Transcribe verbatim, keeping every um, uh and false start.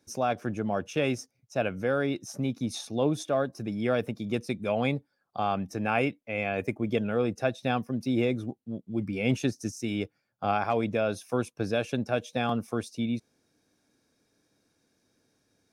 Slag for Jamar Chase. He's had a very sneaky slow start to the year. I think he gets it going um, tonight, and I think we get an early touchdown from T. Higgs. W- would be anxious to see uh, how he does. First possession touchdown, first T D.